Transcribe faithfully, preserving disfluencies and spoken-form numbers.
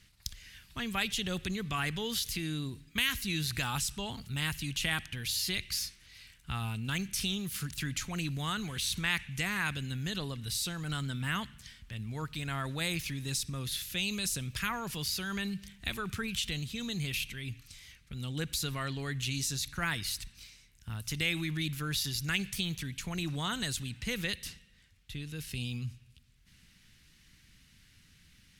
Well, I invite you to open your Bibles to Matthew's Gospel, Matthew chapter six, uh, nineteen through twenty-one. We're smack dab in the middle of the Sermon on the Mount. Been working our way through this most famous and powerful sermon ever preached in human history from the lips of our Lord Jesus Christ. Uh, today we read verses nineteen through twenty-one as we pivot to the theme